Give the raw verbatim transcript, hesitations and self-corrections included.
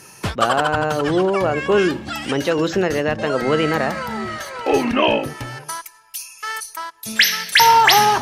బా ఊ అంకుల్ మంచిగా కూర్చున్నారు యథార్థంగా బో తిన్నారా?